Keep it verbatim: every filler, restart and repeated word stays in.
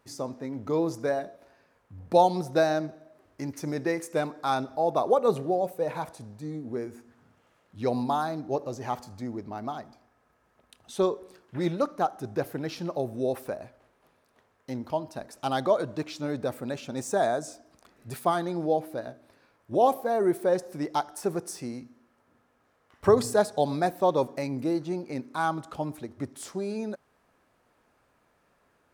something, goes there, bombs them, intimidates them, and all that. What does warfare have to do with your mind? What does it have to do with my mind? So we looked at the definition of warfare in context, and I got a dictionary definition. It says, defining warfare, warfare refers to the activity, process, or method of engaging in armed conflict between